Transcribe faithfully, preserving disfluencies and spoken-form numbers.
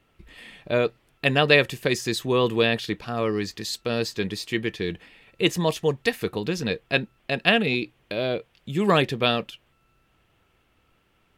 Uh, and now they have to face this world where actually power is dispersed and distributed. It's much more difficult, isn't it? And and Annie, uh, you write about